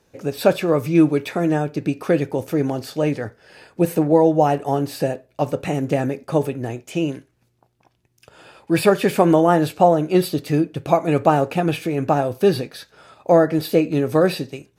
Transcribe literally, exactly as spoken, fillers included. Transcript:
that such a review would turn out to be critical three months later, with the worldwide onset of the pandemic COVID nineteen. Researchers from the Linus Pauling Institute, Department of Biochemistry and Biophysics, Oregon State University,